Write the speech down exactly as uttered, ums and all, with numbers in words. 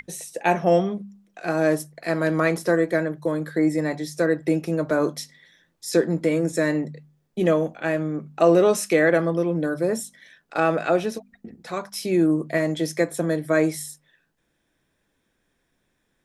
just at home, uh, and my mind started kind of going crazy, and I just started thinking about certain things, and you know, I'm a little scared. I'm a little nervous. Um, I was just wanting to talk to you and just get some advice.